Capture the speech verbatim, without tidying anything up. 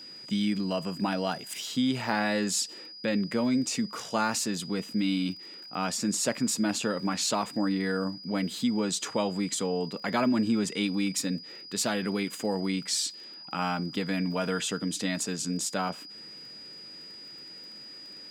the love of my life. He has been going to classes with me uh, since second semester of my sophomore year when he was twelve weeks old. I got him when he was eight weeks and decided to wait four weeks um, given weather circumstances and stuff.